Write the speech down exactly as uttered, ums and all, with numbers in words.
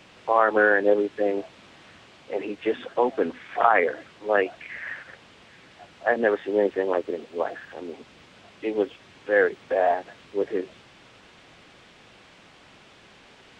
armor and everything, and he just opened fire. Like, I've never seen anything like it in his life. I mean, it was very bad with his